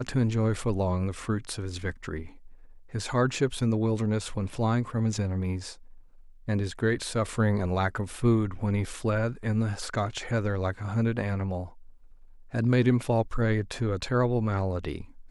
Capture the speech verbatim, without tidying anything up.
to enjoy for long the fruits of his victory, his hardships in the wilderness when flying from his enemies, and his great suffering and lack of food when he fled in the Scotch heather like a hunted animal, had made him fall prey to a terrible malady,